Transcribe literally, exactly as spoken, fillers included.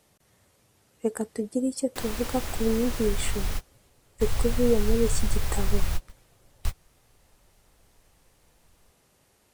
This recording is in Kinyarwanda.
Reka tugire icyo tuvuga ku nyigisho zikubiye muri iki gitabo.